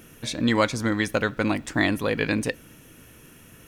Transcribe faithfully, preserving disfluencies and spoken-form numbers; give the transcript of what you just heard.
And you watch his movies that have been like translated into